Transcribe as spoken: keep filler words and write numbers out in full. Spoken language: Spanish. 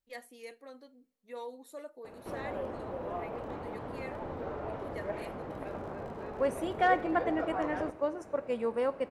y así de pronto yo uso lo que voy a usar y lo arreglo cuando yo quiero y pues ya tengo. Pues sí, cada quien va a tener que tener sus cosas porque yo veo que